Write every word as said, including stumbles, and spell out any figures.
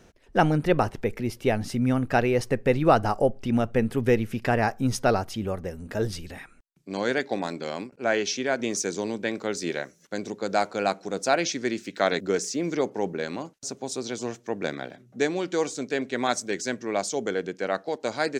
L-am întrebat pe Cristian Simion care este perioada optimă pentru verificarea instalațiilor de încălzire. Noi recomandăm la ieșirea din sezonul de încălzire, pentru că dacă la curățare și verificare găsim vreo problemă, să poți să-ți rezolvi problemele. De multe ori suntem chemați, de exemplu, la sobele de teracotă, haide